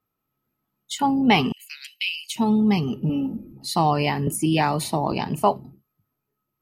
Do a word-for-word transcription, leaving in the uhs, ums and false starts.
聰明反被聰明誤，傻人自有傻人福